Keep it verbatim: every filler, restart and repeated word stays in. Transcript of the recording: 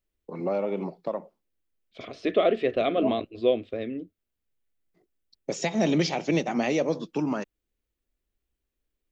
والله راجل محترم. فحسيته عارف يتعامل مع النظام، فاهمني. بس احنا اللي مش عارفين نتعامل، هي برضه طول ما